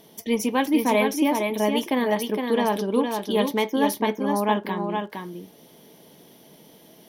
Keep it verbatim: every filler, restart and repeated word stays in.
Les principals diferències radiquen en l'estructura dels grups i els mètodes per promoure el canvi.